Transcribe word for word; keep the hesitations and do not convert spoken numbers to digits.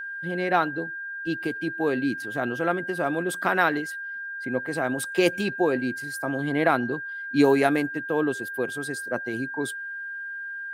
generando y qué tipo de leads. O sea, no solamente sabemos los canales, sino que sabemos qué tipo de leads estamos generando y obviamente todos los esfuerzos estratégicos